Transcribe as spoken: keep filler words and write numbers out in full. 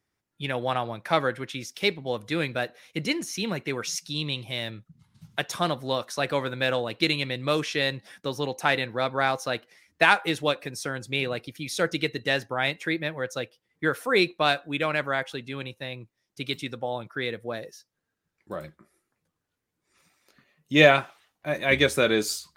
you know, one-on-one coverage, which he's capable of doing, but it didn't seem like they were scheming him a ton of looks like over the middle, like getting him in motion, those little tight end rub routes. Like that is what concerns me. Like if you start to get the Dez Bryant treatment where it's like, you're a freak, but we don't ever actually do anything to get you the ball in creative ways. Right. Yeah. I, I guess that is